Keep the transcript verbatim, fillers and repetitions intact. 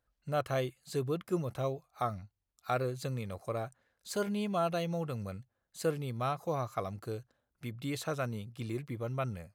नाथाय जोबोद गोमोथाव आं आरो जोंनि नखरा सोरनि मा दाय मावदोंमोन सोरनि मा खहा खालामखो बिब्दि साजानि गिलिर बिबान बान्नो